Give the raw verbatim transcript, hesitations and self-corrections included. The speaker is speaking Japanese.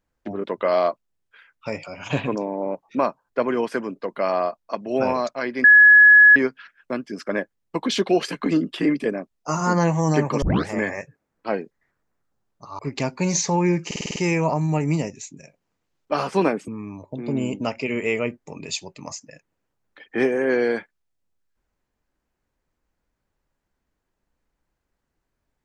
ブルとか、はいはいはい。その、まあ、ダブリューオーセブン とか、あボーンアイデンティティっていう、なんていうんですかね、特殊工作品系みたいな。ああ、なるほど、なるほど。ですね。はい。あ逆にそういう系はあんまり見ないですね。ああ、そうなんです。うん、本当に泣ける映画一本で絞ってますね。へえ。